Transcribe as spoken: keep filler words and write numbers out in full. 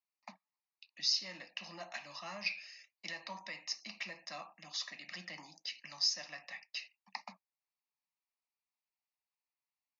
Le ciel tourna à l'orage et la tempête éclata lorsque les Britanniques lancèrent l'attaque.